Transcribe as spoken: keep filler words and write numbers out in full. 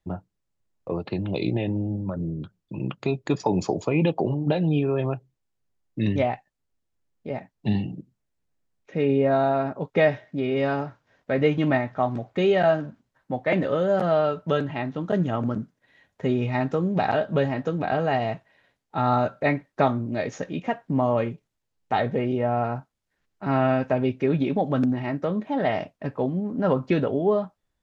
mà. Ừ thì anh nghĩ nên mình cái cái phần phụ phí đó cũng đáng nhiêu em ơi. Ừ. Dạ, dạ. Ừ. Thì ờ, ok, vậy ờ, vậy đi, nhưng mà còn một cái ờ, một cái nữa, ờ, bên Hà Tuấn có nhờ mình, thì Hà Tuấn bảo bên Hà Tuấn bảo là ờ, đang cần nghệ sĩ khách mời, tại vì ờ, ờ, tại vì kiểu diễn một mình Hà Tuấn khá là, ờ, cũng nó vẫn chưa đủ